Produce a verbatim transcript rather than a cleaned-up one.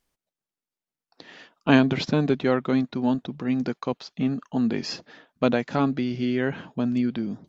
I understand that you are going to want to bring the cops in on this, but I can't be here when you do.